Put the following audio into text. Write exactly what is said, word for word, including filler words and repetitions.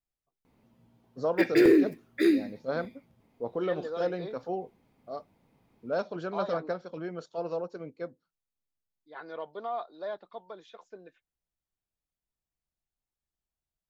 ذرة الكبر يعني، فاهم؟ وكل كام لدرجة مختال ايه؟ كفور. أه. لا يدخل اه جنة من يعني، كان في قلبه مثقال ذرة من كبر. يعني ربنا لا يتقبل الشخص اللي